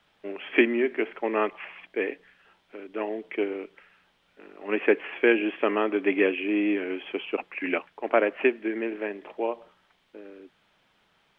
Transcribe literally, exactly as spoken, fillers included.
on fait mieux que ce qu'on anticipait. Euh, donc, euh, on est satisfait justement de dégager euh, ce surplus-là. Comparatif deux mille vingt-trois, euh,